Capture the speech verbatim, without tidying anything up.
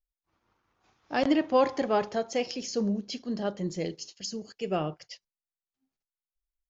Ein Reporter war tatsächlich so mutig und hat den Selbstversuch gewagt.